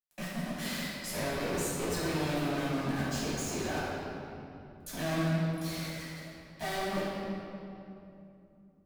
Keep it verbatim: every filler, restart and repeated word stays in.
So it was, it was really overwhelming actually to do that. Um, and